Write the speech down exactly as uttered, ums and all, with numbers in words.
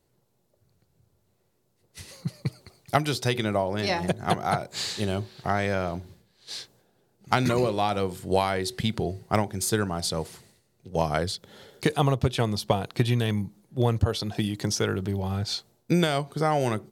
I'm just taking it all in. Yeah. Man. I, I, you know, I, um, I know a lot of wise people. I don't consider myself wise. I'm going to put you on the spot. Could you name one person who you consider to be wise? No, because I don't want to